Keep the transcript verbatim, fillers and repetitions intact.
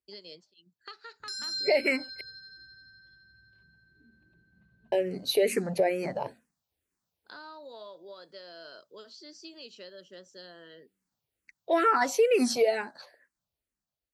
一个年轻。嗯，学什么专业的？啊，我我的我是心理学的学生。哇，心理学。